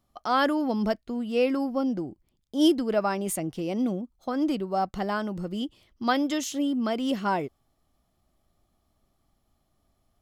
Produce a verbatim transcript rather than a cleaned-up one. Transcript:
ಆರು ಒಂಬತ್ತು ಏಳು ಒಂದು ಈ ದೂರವಾಣಿ ಸಂಖ್ಯೆಯನ್ನು ಹೊಂದಿರುವ ಫಲಾನುಭವಿ ಮಂಜುಶ್ರೀ ಮರೀಹಾಳ್